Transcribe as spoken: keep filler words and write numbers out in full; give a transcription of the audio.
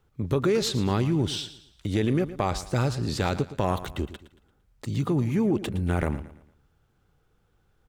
بہٕ گٔیس مایوس ییٚلہ مےٚ پاستاہس زیادٕ پاکھ دیت تہٕ یہ گوٚو یوٗت نرم۔